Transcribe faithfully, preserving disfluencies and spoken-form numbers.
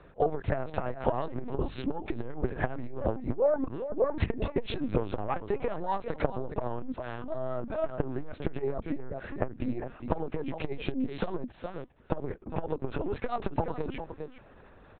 overcast, high clouds, with a little smoke in there, would it have you, uh, warm, warm conditions those are. I think I lost a couple of pounds, uh, yesterday up here at the Public Education Summit, Public, Public, Wisconsin Public Education.